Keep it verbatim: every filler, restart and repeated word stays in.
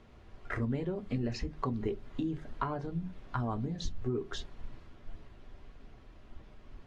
Romero en la sitcom de Eve Arden "Our Miss Brooks".